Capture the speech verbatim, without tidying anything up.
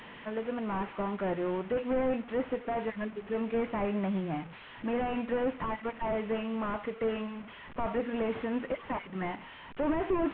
मतलब कि मैं मास कॉम कर रही हूँ। देख मेरा इंटरेस्ट इतना जर्नलिज्म के साइड नहीं है, मेरा interest advertising, marketing, public relations इस साइड में है। तो मैं सोच